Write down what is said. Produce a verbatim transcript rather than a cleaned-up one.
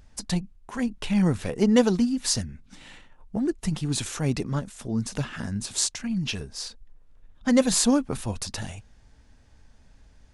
to take great care of it. It never leaves him. One would think he was afraid it might fall into the hands of strangers. I never saw it before today.